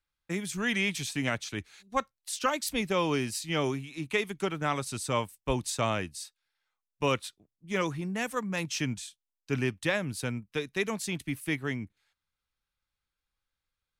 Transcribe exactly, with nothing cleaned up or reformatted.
He was really interesting, actually. What strikes me, though, is, you know, he, he gave a good analysis of both sides. But, you know, he never mentioned the Lib Dems, and they, they don't seem to be figuring